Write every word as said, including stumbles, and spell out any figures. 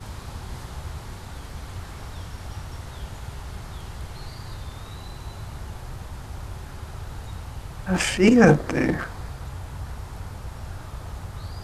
Fíjate.